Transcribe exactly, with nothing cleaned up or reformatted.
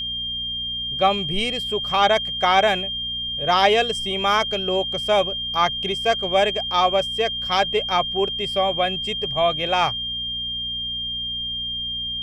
गम्भीर सुखाड़क कारण रायलसीमाक लोकसभ आ कृषक वर्ग आवश्यक खाद्य आपूर्तिसँ वञ्चित भऽ गेलाह।